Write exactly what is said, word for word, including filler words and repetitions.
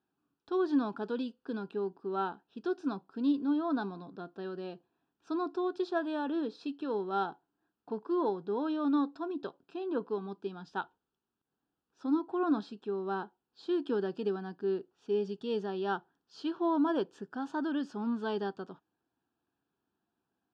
当時のカトリックの教区は一つの国のようなものだったようで、その統治者である司教は国王同様の富と権力を持っていました。その頃の司教は宗教だけではなく政治経済や司法まで司る存在だったと。